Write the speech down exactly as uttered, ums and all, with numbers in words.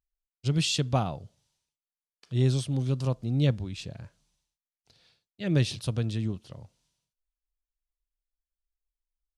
żebyś się bał. Jezus mówi odwrotnie, nie bój się. Nie myśl, co będzie jutro.